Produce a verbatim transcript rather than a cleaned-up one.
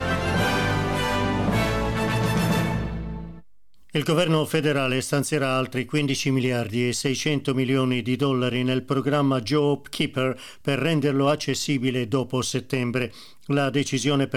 Il governo federale stanzierà altri quindici miliardi e seicento milioni di dollari nel programma Job Keeper per renderlo accessibile dopo settembre. La decisione per